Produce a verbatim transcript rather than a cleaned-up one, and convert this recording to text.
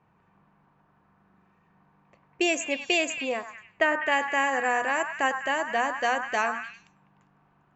песня песня та та та ра ра та та да да да